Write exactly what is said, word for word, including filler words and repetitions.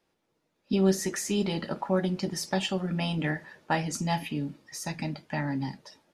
He was succeeded, according to the special remainder, by his nephew, the second Baronet.